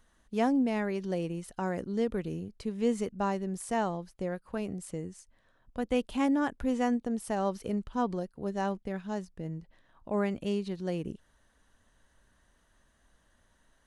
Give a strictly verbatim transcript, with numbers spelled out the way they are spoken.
Young married ladies are at liberty to visit by themselves their acquaintances, but they cannot present themselves in public without their husband or an aged lady.